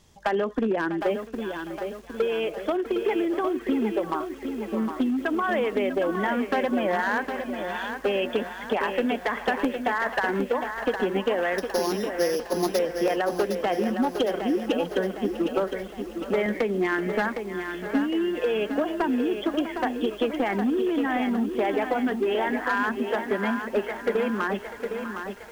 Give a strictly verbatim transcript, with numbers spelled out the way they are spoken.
escalofriante, de, son simplemente un síntoma, un síntoma de, de, de una enfermedad eh, que, que hace metástasis cada tanto, que tiene que ver con, eh, como te decía, el autoritarismo que rige estos institutos de enseñanza. Y eh, cuesta mucho que, que, que se animen a denunciar ya cuando llegan a situaciones extremas,